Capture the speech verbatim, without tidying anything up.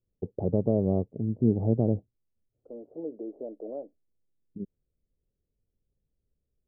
발발발 막 움직이고 활발해. 그럼 스물네 시간 동안? 음.